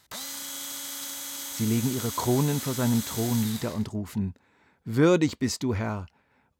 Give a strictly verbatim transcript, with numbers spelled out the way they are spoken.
Sie legen ihre Kronen vor seinem Thron nieder und rufen: Würdig bist du, Herr,